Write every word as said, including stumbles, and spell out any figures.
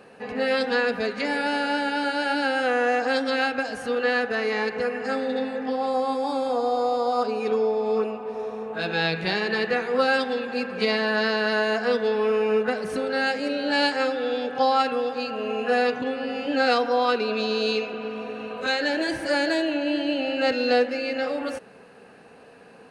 فجاءها بأسنا بياتا أو هم قائلون فما كان دعواهم إذ جاءهم بأسنا إلا أن قالوا إنا كنا ظالمين فلنسألن الذين أرسلوا